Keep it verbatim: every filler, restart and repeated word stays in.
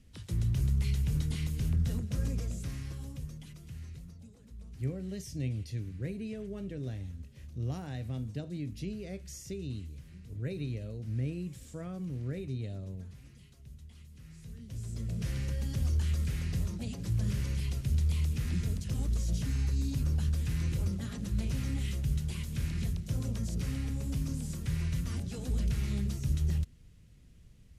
You're listening to Radio Wonderland, live on W G X C, radio made from radio.